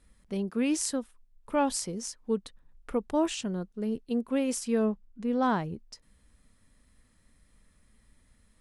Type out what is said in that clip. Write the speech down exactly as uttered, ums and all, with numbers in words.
The increase of crosses would proportionately increase your delight.